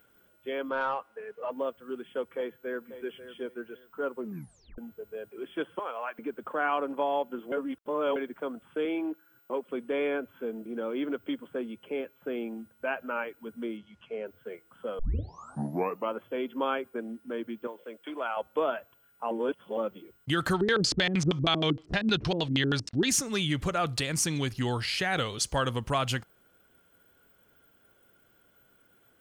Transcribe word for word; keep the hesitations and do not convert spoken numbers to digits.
jam out. And I love to really showcase their musicianship. They're just incredibly musicians, and then it's just fun. I like to get the crowd involved as well. Fun, ready to come and sing, hopefully dance, and you know, even if people say you can't sing that night with me, you can sing. So right by the stage mic, then maybe don't sing too loud, but I'll love you. Your career spans about ten to twelve years. Recently, you put out Dancing with Your Shadows, part of a project